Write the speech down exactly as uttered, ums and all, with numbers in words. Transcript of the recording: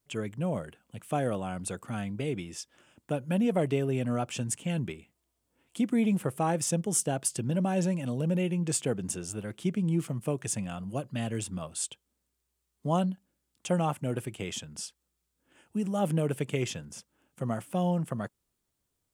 or ignored, like fire alarms or crying babies, but many of our daily interruptions can be. Keep reading for five simple steps to minimizing and eliminating disturbances that are keeping you from focusing on what matters most. one. Turn off notifications. We love notifications. From our phone, from our